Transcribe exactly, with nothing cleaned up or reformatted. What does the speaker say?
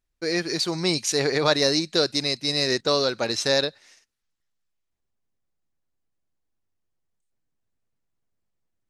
Es, es un mix, es, es variadito, tiene, tiene de todo al parecer.